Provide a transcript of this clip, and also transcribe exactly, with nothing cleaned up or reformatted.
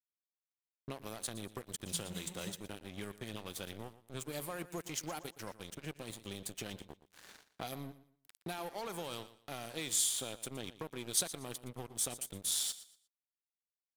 Not that that's any of Britain's concern these days, we don't need European olives anymore, because we have very British rabbit droppings, which are basically interchangeable. Um, now, olive oil uh, is, uh, to me, probably the second most important substance